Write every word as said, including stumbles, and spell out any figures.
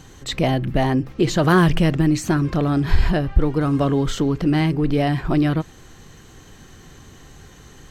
kertben, és a Várkertben is számtalan program valósult meg, ugye a nyara.